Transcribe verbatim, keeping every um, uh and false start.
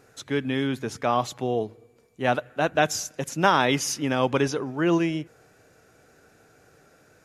It's good news, this gospel. Yeah, that, that that's it's nice, you know, but is it really